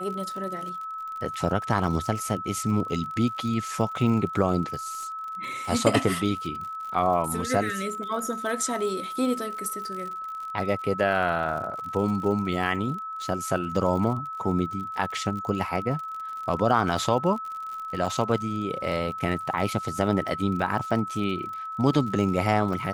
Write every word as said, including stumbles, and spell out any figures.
عجبني اتفرج عليه. اتفرجت على مسلسل اسمه البيكي فوكينج بلايندرز، عصابة البيكي. اه سمعت عن مسلسل اسمه اه بس ما اتفرجتش عليه. احكي لي طيب قصته كده. حاجة كده، بوم بوم يعني. مسلسل دراما كوميدي أكشن كل حاجة. عبارة عن عصابة. العصابة دي آه، كانت عايشة في الزمن القديم بقى، عارفة انتي، مدن بلينجهام والحاجات